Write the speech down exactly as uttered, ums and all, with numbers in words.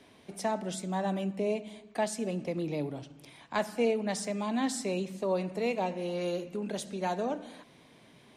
aproximadamente casi veinte mil euros. Hace unas semanas se hizo entrega de, de un respirador